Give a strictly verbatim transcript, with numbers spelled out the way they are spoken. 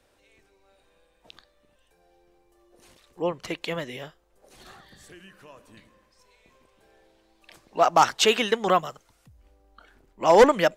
Oğlum tek yemedi ya. La bak çekildim vuramadım. La oğlum ya.